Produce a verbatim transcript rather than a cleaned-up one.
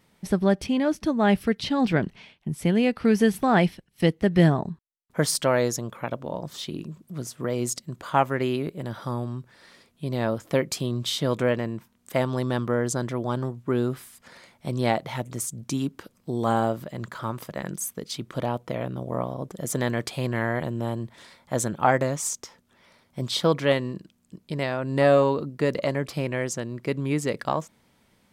of Latinos to Life for Children, and Celia Cruz's life fit the bill. Her story is incredible. She was raised in poverty in a home, you know, thirteen children and family members under one roof, and yet had this deep love and confidence that she put out there in the world as an entertainer and then as an artist. And children, you know, know good entertainers and good music also.